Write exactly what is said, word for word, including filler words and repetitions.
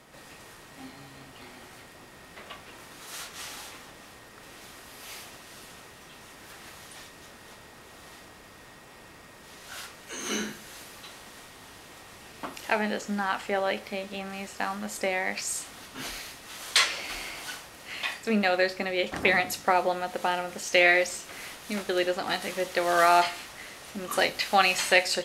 Kevin does not feel like taking these down the stairs. So we know there's going to be a clearance problem at the bottom of the stairs. He really doesn't want to take the door off. And it's like twenty-six or